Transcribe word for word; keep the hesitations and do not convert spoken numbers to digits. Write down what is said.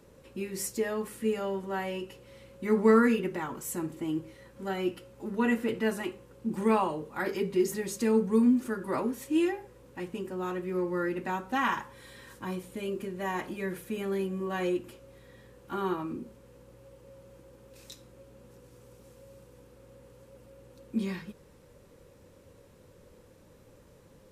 You still feel like you're worried about something. Like, what if it doesn't grow? Are, is there still room for growth here? I think a lot of you are worried about that. I think that you're feeling like um, yeah.